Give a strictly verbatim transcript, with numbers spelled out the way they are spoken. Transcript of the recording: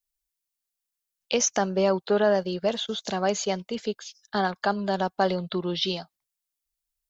És també autora de diversos treballs científics en el camp de la paleontologia.